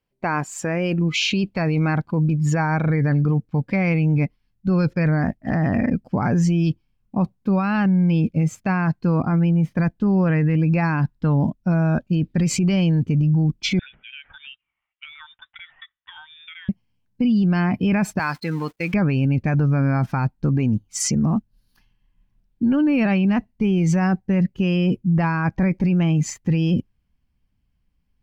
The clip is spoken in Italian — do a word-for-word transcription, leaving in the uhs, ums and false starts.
tassa è l'uscita di Marco Bizzarri dal gruppo Kering, dove per eh, quasi otto anni è stato amministratore delegato eh, e presidente di Gucci. Prima era stato in Bottega Veneta, dove aveva fatto benissimo. Non era in attesa perché da tre trimestri